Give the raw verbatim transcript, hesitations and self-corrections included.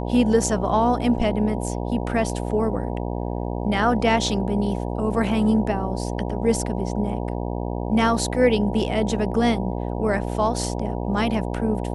Heedless of all impediments, he pressed forward, now dashing beneath overhanging boughs at the risk of his neck, now skirting the edge of a glen where a false step might have proved